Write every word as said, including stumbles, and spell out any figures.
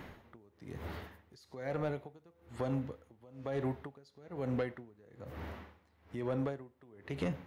To होती है। Square में रखोगे तो one one by root two का स्क्वायर वन बाई टू हो जाएगा, ये वन बाई रूट टू है, ठीक है।